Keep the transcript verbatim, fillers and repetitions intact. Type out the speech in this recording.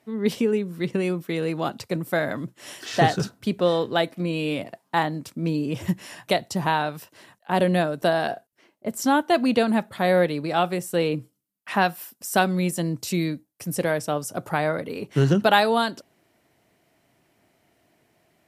really, really, really want to confirm that people like me and me get to have, I don't know, the, it's not that we don't have priority. We obviously have some reason to consider ourselves a priority. Mm-hmm. But I want